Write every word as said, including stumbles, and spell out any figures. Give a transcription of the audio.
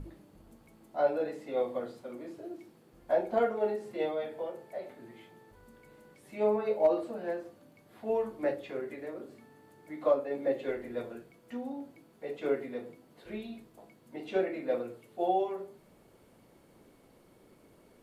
Another is C M Y for services, and third one is C M Y for acquisition. C M Y also has four maturity levels. We call them maturity level two, maturity level three, maturity level four,